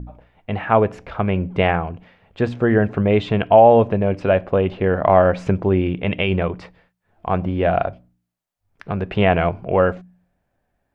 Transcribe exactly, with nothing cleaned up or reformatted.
and how it's coming down. Just for your information, all of the notes that I've played here are simply an A note on the uh, on the piano, or